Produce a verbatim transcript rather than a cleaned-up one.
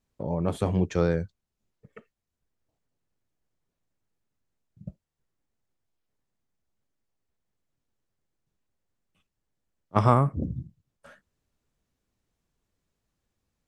¿O no sos mucho de...? Ajá.